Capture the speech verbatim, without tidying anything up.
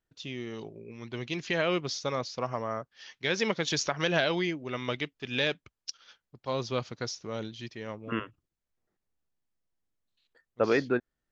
دلوقتي ومندمجين فيها قوي، بس انا الصراحه ما جهازي ما كانش يستحملها قوي، ولما جبت اللاب كنت خلاص بقى فكست بقى الجي تي اي عموما. مم. طب ايه بس الدنيا؟